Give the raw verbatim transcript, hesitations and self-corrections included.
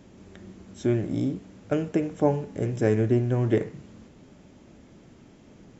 Sun Yee Ng Teng Fong and Zainudin Nordin